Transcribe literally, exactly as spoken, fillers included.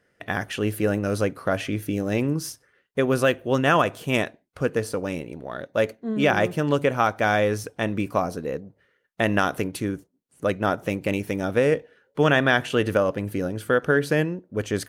actually feeling those like crushy feelings, it was like, well, now I can't put this away anymore. Like, mm-hmm. yeah, I can look at hot guys and be closeted and not think too, like not think anything of it. But when I'm actually developing feelings for a person, which is